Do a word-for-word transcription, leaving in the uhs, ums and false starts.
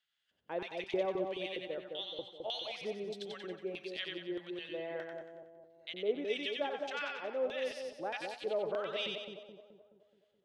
I think they'll be in it. They're always in these tournament games every year when they're there. And maybe they do that. I know this. Let's, you know, her.